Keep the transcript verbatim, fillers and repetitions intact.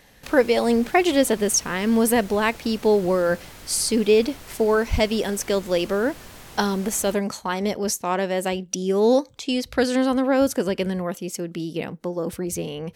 Prevailing prejudice at this time was that black people were suited for heavy, unskilled labor. Um, the southern climate was thought of as ideal to use prisoners on the roads because, like, in the Northeast, it would be, you know, below freezing.